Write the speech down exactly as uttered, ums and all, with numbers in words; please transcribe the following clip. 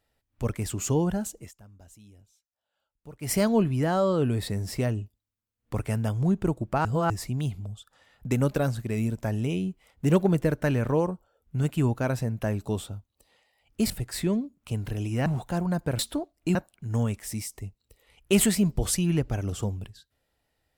porque sus obras están vacías, porque se han olvidado de lo esencial, porque andan muy preocupados de sí mismos, de no transgredir tal ley, de no cometer tal error, no equivocarse en tal cosa. Es perfección que en realidad buscar una persona no existe. Eso es imposible para los hombres.